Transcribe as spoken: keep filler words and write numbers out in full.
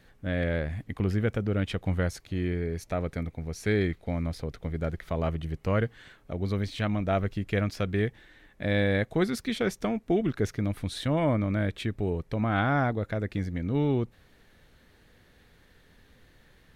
É, inclusive até durante a conversa que estava tendo com você e com a nossa outra convidada que falava de Vitória, alguns ouvintes já mandavam aqui querendo saber é, coisas que já estão públicas que não funcionam, né? Tipo tomar água a cada quinze minutos.